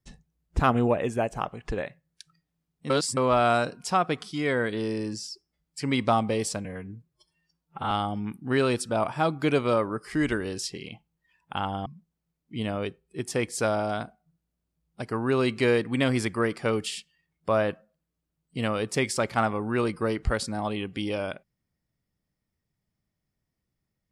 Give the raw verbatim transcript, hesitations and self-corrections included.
Tommy, what is that topic today? So, uh, topic here is it's gonna be Bombay centered. Um, really, it's about how good of a recruiter is he. Um, you know, it it takes uh like a really good. We know he's a great coach, but you know, it takes like kind of a really great personality to be a